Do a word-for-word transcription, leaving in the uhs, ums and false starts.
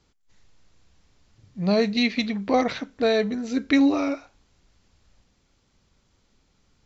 найди фильм бархатная бензопила